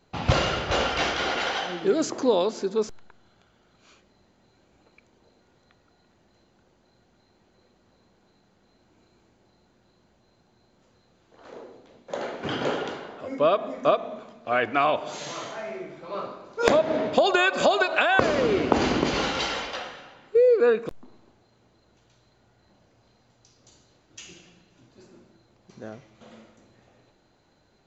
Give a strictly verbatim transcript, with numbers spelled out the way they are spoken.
It was close. It was. Up, up, up. All right, now. Hop, hold it, hold it. Hey! Very close. Yeah.